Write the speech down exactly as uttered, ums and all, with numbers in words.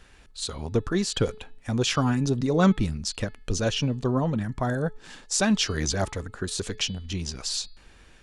So the priesthood and the shrines of the Olympians kept possession of the Roman Empire centuries after the crucifixion of Jesus.